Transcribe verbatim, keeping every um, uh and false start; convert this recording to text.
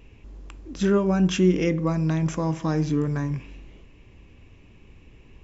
Zero one three eight one nine four five Zero nine